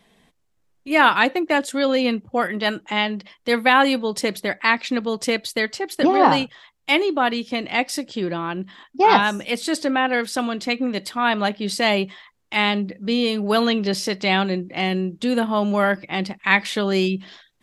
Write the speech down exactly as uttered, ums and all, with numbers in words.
Yeah, I think that's really important. And, and they're valuable tips. They're actionable tips. They're tips that yeah. really anybody can execute on. Yes. Um, it's just a matter of someone taking the time, like you say, and being willing to sit down and, and do the homework and to actually